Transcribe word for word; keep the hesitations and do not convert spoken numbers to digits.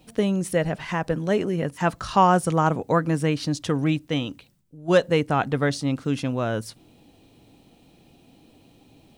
Things that have happened lately has, have caused a lot of organizations to rethink what they thought diversity and inclusion was.